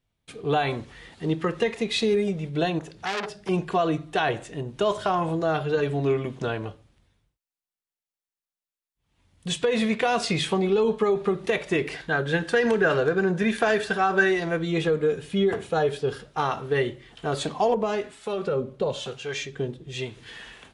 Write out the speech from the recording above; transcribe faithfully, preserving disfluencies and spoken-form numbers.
lijn. En die Protectix serie die blinkt uit in kwaliteit. En dat gaan we vandaag eens even onder de loep nemen. De specificaties van die Lowepro Protectix. Nou, er zijn twee modellen. We hebben een driehonderdvijftig A W en we hebben hier zo de vierhonderdvijftig A W. Nou, het zijn allebei fototassen, zoals je kunt zien.